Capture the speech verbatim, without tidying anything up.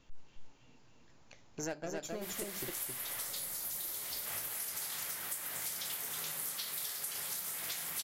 Загадочный детектив.